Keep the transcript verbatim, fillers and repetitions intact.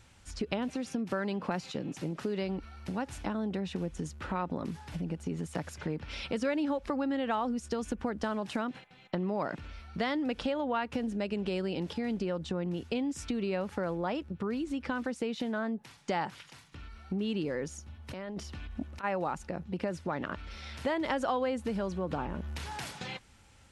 to answer some burning questions, including, what's Alan Dershowitz's problem? I think it's he's a sex creep. Is there any hope for women at all who still support Donald Trump? And more. Then Michaela Watkins, Megan Gailey, and Kieran Deal join me in studio for a light, breezy conversation on death, meteors, and ayahuasca, because why not? Then, as always, the hills will die on.